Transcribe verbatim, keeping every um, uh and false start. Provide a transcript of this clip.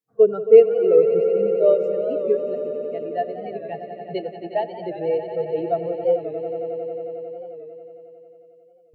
Conocer los distintos servicios, las especialidades médicas del hospital desde donde íbamos